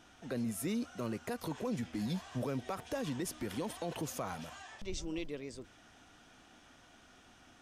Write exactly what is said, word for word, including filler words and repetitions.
organisées dans les quatre coins du pays pour un partage d'expériences entre femmes. Des journées de réseau.